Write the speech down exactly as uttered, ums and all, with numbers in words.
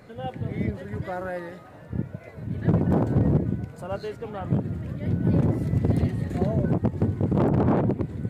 interview कर रहे हैं सलाह तेज कम ना